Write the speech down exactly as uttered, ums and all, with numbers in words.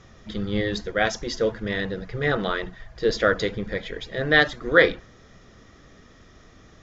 You can use the rasp be still command in the command line to start taking pictures, and that's great.